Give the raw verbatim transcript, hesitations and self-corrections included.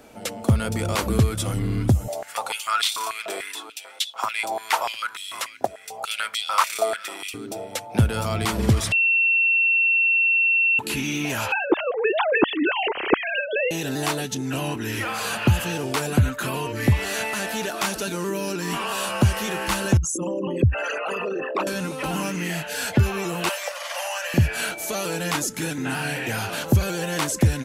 Gonna be a good time. Fucking Hollywood days. Hollywood all day. Gonna be a good day. Another Hollywood. Kia. Eat a lot like Ginobili. I feel the well like a Kobe. I keep the ice like a Rollie. I keep the pal like a Soulmate. I put it burn upon me. Baby, gon' wake in the morning. Fuck it and it's good night, yeah. Fuck it and it's good night.